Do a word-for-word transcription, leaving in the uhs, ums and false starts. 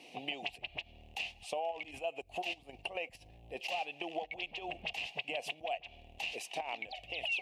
music. So all these other crews and cliques that try to do what we do, guess what? It's time to pencil.